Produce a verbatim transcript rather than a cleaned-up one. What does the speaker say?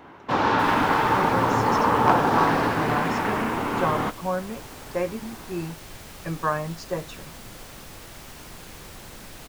assisted by Mike Velasco, John McCormick, David McGee, and Brian Stetcher.